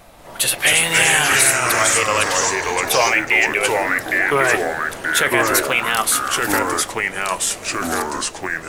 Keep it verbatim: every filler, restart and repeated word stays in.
Which is a pain in the ass. So I hate electrical. So I'll make Dan do it. Go ahead. Check out this clean house. Check out this clean house. Check out this clean